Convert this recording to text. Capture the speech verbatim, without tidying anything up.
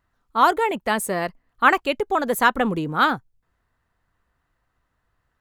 Organic தான் sir, ஆனா கெட்டுப் போனத சாப்பிட முடியுமா?